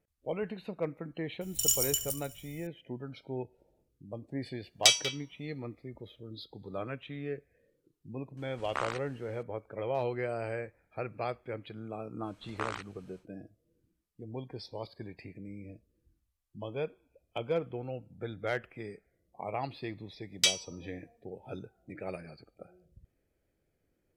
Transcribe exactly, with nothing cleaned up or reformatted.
Politics of confrontation से परहेज करना चाहिए। स्टूडेंट्स को मंत्री से इस बात करनी चाहिए, मंत्री को स्टूडेंट्स को बुलाना चाहिए। मुल्क में वातावरण जो है बहुत कड़वा हो गया है, हर बात पे हम चिल्लाना चीखना शुरू कर देते हैं। ये मुल्क के स्वास्थ्य के लिए ठीक नहीं है। मगर अगर दोनों बिल बैठ के आराम से एक दूसरे की बात समझें तो हल निकाला जा सकता है।